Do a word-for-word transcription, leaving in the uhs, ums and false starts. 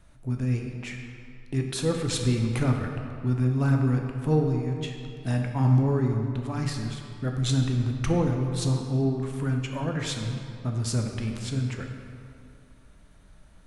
with age, its surface being covered with elaborate foliage and armorial devices representing the toil of some old French artisan of the seventeenth century.